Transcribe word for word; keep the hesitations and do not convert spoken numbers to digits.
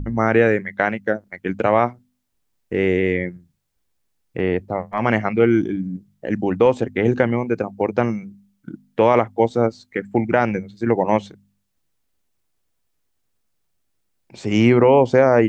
misma área de mecánica en la que él trabaja. Eh, eh, Estaba manejando el, el, el bulldozer, que es el camión donde transportan todas las cosas, que es full grande, no sé si lo conoces. Sí, bro, o sea,